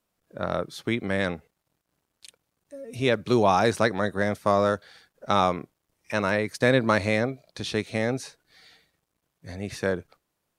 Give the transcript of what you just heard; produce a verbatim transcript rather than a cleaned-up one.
Uh, sweet man. He had blue eyes like my grandfather. Um, and I extended my hand to shake hands. And he said,